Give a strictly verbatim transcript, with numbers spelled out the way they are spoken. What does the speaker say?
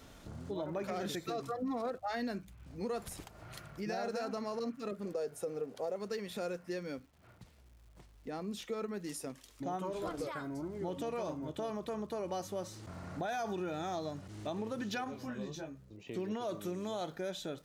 Ulan bak karşıda adam mı var? Aynen Murat. İleride nerede? Adam alan tarafındaydı sanırım. Arabadayım, işaretleyemiyorum. Yanlış görmediysem. Tamam, motor var zaten, onu mu motor o, motor motor motor bas bas. Bayağı vuruyor ha alan. Ben burada bir cam fullleyeceğim. Şey turnuva turnuva arkadaşlar.